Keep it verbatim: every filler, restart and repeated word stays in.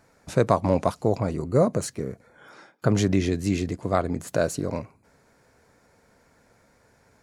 fait par mon parcours en yoga, parce que, comme j'ai déjà dit, j'ai découvert la méditation